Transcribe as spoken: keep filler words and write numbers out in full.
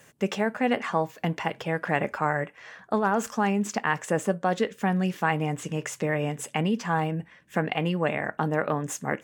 The CareCredit Health and Pet Care Credit Card allows clients to access a budget-friendly financing experience anytime, from anywhere on their own smartphone.